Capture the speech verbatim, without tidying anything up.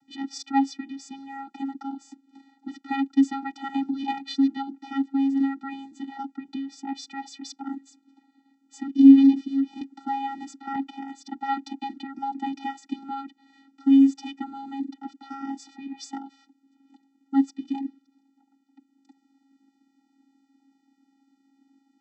We have stress-reducing neurochemicals. With practice over time, we actually build pathways in our brains that help reduce our stress response. So even if you hit play on this podcast about to enter multitasking mode, please take a moment of pause for yourself. Let's begin.